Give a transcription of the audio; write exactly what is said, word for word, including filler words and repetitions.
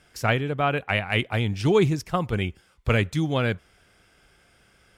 excited about it. I, I, I enjoy his company, but I do want to